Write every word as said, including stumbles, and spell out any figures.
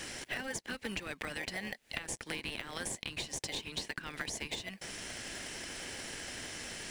"How is Popenjoy, Brotherton?" asked Lady Alice, anxious to change the conversation.